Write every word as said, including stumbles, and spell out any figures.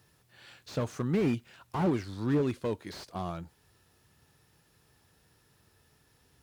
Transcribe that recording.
So for me, I was really focused on